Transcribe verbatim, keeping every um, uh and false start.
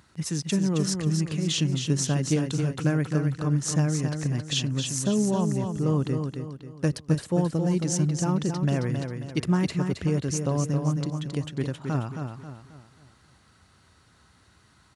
This is General's communication of this idea to her clerical and commissariat connection was so warmly applauded that but for the lady's undoubted merit, it might have appeared as though they wanted to get rid of her.